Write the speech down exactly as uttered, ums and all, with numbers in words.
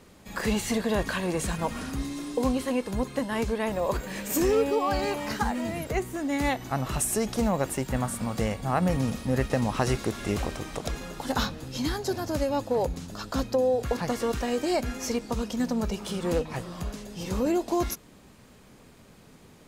びっくりするぐらい軽いです。あの大げさに言うと持ってないぐらいのすごい軽いですね。あの撥水機能がついてますので、雨に濡れても弾くっていうことと、これあ避難所などではこうかかとを折った状態でスリッパ履きなどもできる、はい、いろいろこう